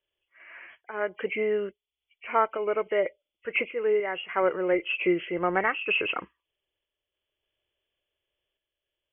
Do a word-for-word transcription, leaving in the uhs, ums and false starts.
Uh, could you talk a little bit, particularly as to how it relates to female monasticism?